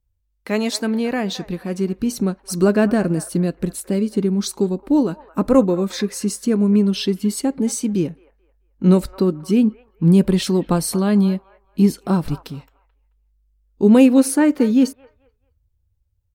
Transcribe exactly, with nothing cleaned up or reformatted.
Конечно, мне и раньше приходили письма с благодарностями от представителей мужского пола, опробовавших систему минус шестьдесят на себе. Но в тот день мне пришло послание из Африки. У моего сайта есть